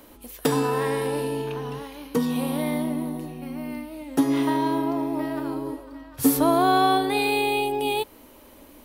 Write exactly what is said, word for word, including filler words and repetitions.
If I can't help falling